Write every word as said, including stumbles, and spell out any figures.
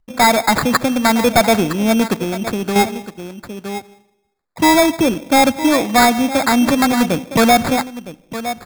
Assistant മന്ത്രി പദവി നിയമിക്കുകയും ചെയ്തു. കുവൈറ്റിൽ കർഫ്യൂ വൈകിട്ട് അഞ്ചു മണി മുതൽ പുലർച്ചെ